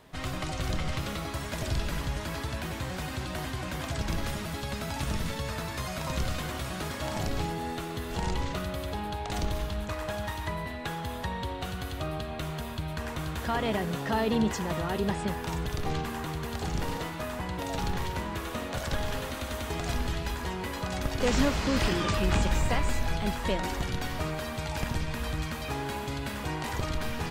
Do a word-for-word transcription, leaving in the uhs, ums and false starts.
彼らに帰り道などありません。There's no proof in between success and failure.